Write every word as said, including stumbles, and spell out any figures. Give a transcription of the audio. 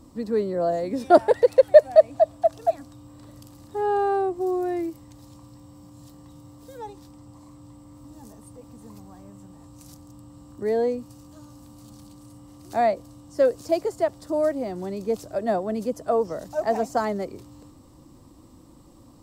between your legs. Yeah. Hey, come here. Oh boy. Here, buddy. Yeah, that stick is in the way, isn't it? Really? All right. So take a step toward him when he gets no when he gets over okay. as a sign that. You,